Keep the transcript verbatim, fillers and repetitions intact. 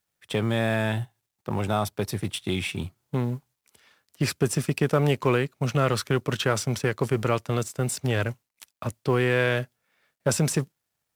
v čem je to možná specifičtější? Hmm. Těch specifik je tam několik, možná rozkryju, proč já jsem si jako vybral tenhle ten směr. A to je, já jsem si